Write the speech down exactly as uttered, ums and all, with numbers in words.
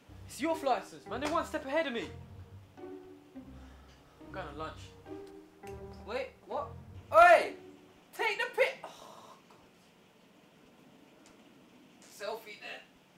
It's your flight, sis, man. They're one step ahead of me. I'm going on lunch. Wait, what? Oi! Take the pic! Oh, selfie there.